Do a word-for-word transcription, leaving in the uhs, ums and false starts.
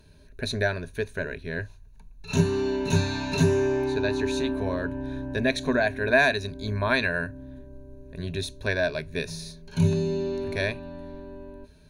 pressing down on the fifth fret right here. So that's your C chord. The next chord after that is an E minor, and you just play that like this. Okay?